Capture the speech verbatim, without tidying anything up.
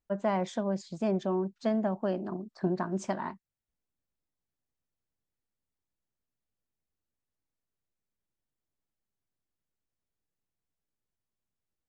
在社会实践中真的会能成长起来。